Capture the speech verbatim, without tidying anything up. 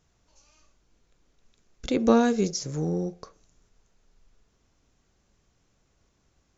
прибавить звук